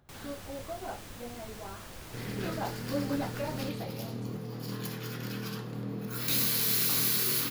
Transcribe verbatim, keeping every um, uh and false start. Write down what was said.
คือกูก็แบบยังไงวะคือแบบมึงมึงอยากแก้ไม่ได้ใส่แก้